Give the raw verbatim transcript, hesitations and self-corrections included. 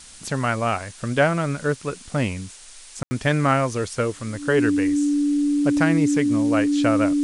Answer My Lie, from down on the Earthlit plains, some ten miles or so from the crater base, a tiny signal light shot up.